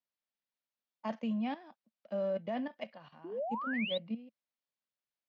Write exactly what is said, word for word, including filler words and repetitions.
Artinya, eee, dana PKH itu menjadi